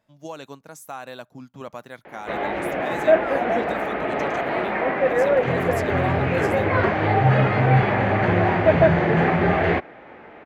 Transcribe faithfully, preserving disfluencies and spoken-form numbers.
vuole contrastare la cultura patriarcale del nostro paese, oltre al fatto che Giorgia Meloni, per esempio, vuole farsi chiamare presidente.